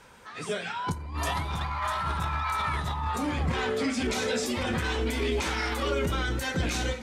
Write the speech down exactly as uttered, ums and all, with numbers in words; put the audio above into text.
우리가 두지 말자 시간 낭비니까 너를 만나는 하루